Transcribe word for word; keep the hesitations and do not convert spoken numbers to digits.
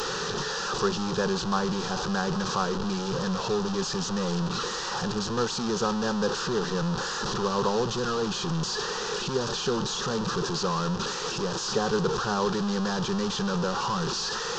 For he that is mighty hath magnified me, and holy is his name. And his mercy is on them that fear him throughout all generations. He hath showed strength with his arm. He hath scattered the proud in the imagination of their hearts.